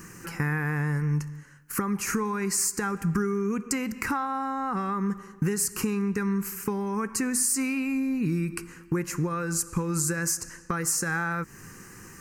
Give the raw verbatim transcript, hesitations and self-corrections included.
And from Troy stout brood did come this kingdom for to seek, which was possessed by Sav.